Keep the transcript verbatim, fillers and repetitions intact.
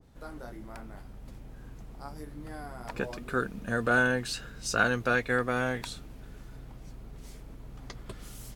Got the curtain airbags, side impact airbags.